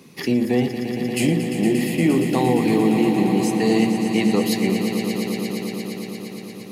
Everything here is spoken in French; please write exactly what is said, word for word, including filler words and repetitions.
Écrivain, Dieu ne fut autant auréolé de mystère et d'obscurité.